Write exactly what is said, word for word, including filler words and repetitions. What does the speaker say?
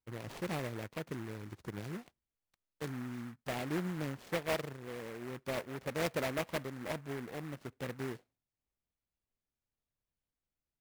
بيأثر على العلاقات الاجتماعية. التعليم من الصغر وطبيعة العلاقة بين الأب والأم في التربية.